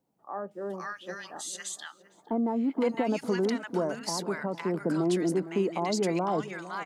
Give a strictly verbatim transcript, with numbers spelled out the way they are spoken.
Arguing system. And now you've lived on a Palouse where agriculture is the main industry all your life.